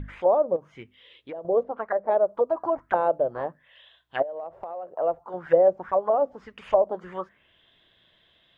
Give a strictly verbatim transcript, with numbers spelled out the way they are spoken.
performance e a moça tá com a cara toda cortada, né? Aí ela fala, ela conversa, fala, nossa, sinto falta de você.